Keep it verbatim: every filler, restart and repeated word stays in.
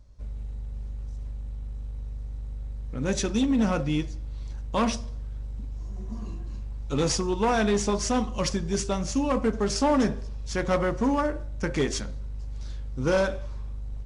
Prandaj qëllimi në hadith është Resulullah alayhis salam është i distancuar për personit që ka vepruar të keqen. Dhe